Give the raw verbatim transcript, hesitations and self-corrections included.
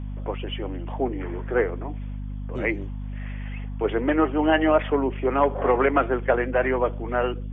posesión en junio, yo creo, ¿no? Por ahí. Pues en menos de un año ha solucionado problemas del calendario vacunal